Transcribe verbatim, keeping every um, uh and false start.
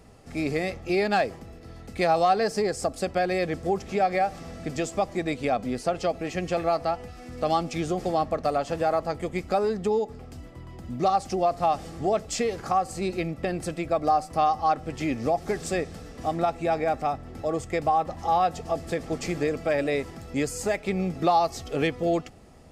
की है A N आई के हवाले से सबसे पहले ये रिपोर्ट किया गया कि जिस वक्त ये देखिए आप ये सर्च ऑपरेशन चल रहा था, तमाम चीज़ों को वहाँ पर तलाशा जा रहा था, क्योंकि कल जो ब्लास्ट हुआ था वो अच्छे खासी इंटेंसिटी का ब्लास्ट था, आरपीजी रॉकेट से हमला किया गया था। और उसके बाद आज अब से कुछ ही देर पहले ये सेकंड ब्लास्ट रिपोर्ट